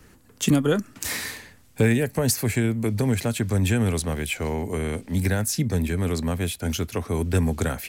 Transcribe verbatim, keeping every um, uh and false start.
Dzień dobry. Jak Państwo się domyślacie, będziemy rozmawiać o e, migracji, będziemy rozmawiać także trochę o demografii.